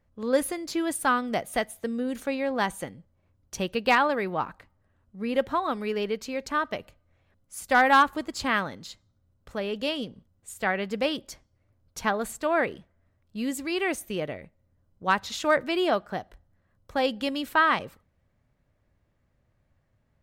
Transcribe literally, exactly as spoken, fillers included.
Listen to a song that sets the mood for your lesson. Take a gallery walk. Read a poem related to your topic. Start off with a challenge. Play a game. Start a debate. Tell a story. Use reader's theater. Watch a short video clip. Play Gimme Five.